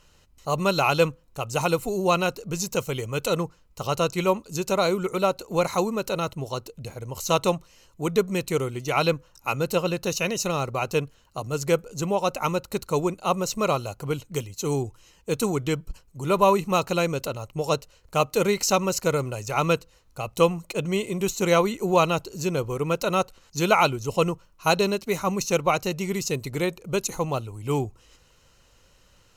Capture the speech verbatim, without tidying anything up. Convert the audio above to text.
ኣብ መላእ ዓለም ካብ ዝሓለፉ እዋናት ብዝተፈልየ መጠኑ ተኸታቲሎም ዝተረኣዩ ልዑላት ወርሓዊ መጠናት ሙቐት ድሕሪ ምኽሳቶም ውድብ ሜቴሮሎጂ ዓለም ዓመት ሁለት ሺህ ዒስራን ኣርባዕተ ኣብ መዝገብ ዝሞቐት ዓመት ክትከውን ኣብ መስመር ኣላ ክብል ገሊጹ። እቲ ውድብ ግሎባዊ ማእከላይ መጠናት ሙቐት ካብ ጥሪ ክሳብ መስከረም ናይዚ ዓመት ካብቶም ቅድሚ ኢንዱስትርያዊ እዋናት ዝነበሩ መጠናት ዝለዓሉ ዝኾኑ ሓደ ነጥቢ ሓሙሽተ ኣርባዕተ ዲግሪ ሴንቲግሬድ በፂሖም ኣለዉ ኢሉ